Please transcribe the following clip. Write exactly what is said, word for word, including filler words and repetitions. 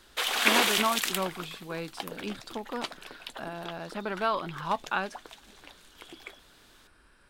Ze hebben nooit Roe versus Wade uh, ingetrokken. Uh, ze hebben er wel een hap uit